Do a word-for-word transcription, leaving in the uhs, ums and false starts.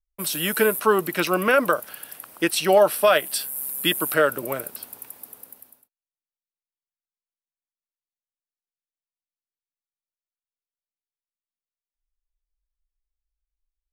so you can improve, because remember, it's your fight. Be prepared to win it.